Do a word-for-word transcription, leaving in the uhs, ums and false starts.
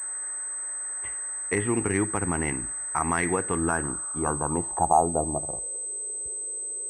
És un riu permanent, amb aigua tot l'any i el de més cabal del Marroc.